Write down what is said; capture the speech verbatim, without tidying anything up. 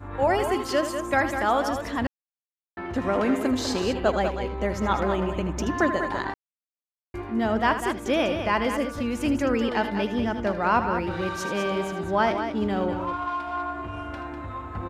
Or is it just Garcelle just kind of throwing some shade, but like there's not really anything deeper than that? No, that's a dig. That is accusing Dorit of making up the robbery, which is what, you know,